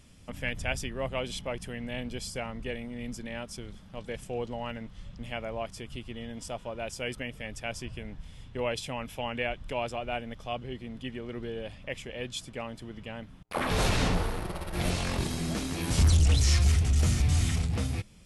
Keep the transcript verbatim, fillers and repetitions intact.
I'm fantastic. Rock, I just spoke to him then, just um, getting the ins and outs of, of their forward line and, and how they like to kick it in and stuff like that. So he's been fantastic, and you always try and find out guys like that in the club who can give you a little bit of extra edge to go into with the game.